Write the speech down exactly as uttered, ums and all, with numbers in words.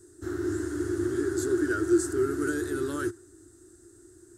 Sort of, you know, there's, they're in a line.